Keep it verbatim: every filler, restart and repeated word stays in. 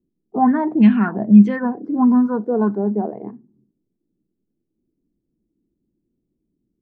哇，那挺好的。你这个这份工作做了多久了呀？